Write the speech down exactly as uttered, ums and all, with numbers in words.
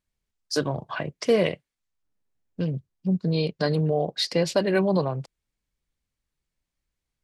ズボンを履いて、うん、ほんとに何も指定されるものなん